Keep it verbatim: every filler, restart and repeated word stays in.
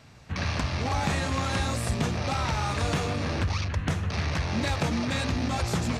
Why anyone else in the Bible never meant much to